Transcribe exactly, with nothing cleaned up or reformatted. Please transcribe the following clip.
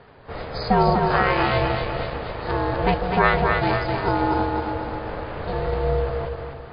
So I uh, make friends uh,